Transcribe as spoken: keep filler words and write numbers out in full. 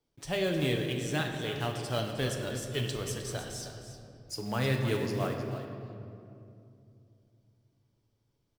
Theo knew exactly how to turn the business into a success. So my idea was like,